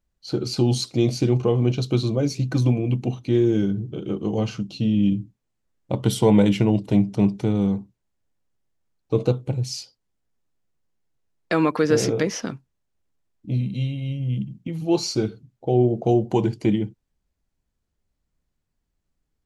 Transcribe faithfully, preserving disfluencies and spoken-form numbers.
Se- Seus clientes seriam provavelmente as pessoas mais ricas do mundo, porque eu eu acho que a pessoa média não tem tanta, tanta pressa. É uma coisa a se É, pensar. e, e, e você? Qual, qual poder teria?